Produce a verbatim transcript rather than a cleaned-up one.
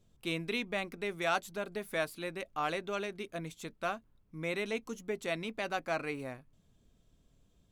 ਕੇਂਦਰੀ ਬੈਂਕ ਦੇ ਵਿਆਜ ਦਰ ਦੇ ਫੈਸਲੇ ਦੇ ਆਲੇ ਦੁਆਲੇ ਦੀ ਅਨਿਸ਼ਚਿਤਤਾ ਮੇਰੇ ਲਈ ਕੁੱਝ ਬੇਚੈਨੀ ਪੈਦਾ ਕਰ ਰਹੀ ਹੈ।